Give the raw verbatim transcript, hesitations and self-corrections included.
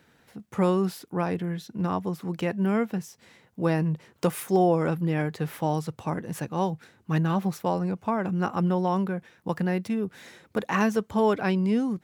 Prose writers, novels will get nervous when the floor of narrative falls apart. It's like, oh, my novel's falling apart. I'm not. I'm no longer. What can I do? But as a poet, I knew